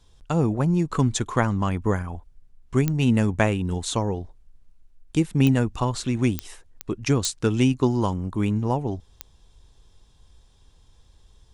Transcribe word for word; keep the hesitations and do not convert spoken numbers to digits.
Oh, when you come to crown my brow, bring me no bay nor sorrel. Give me no parsley wreath, but just the legal long green laurel.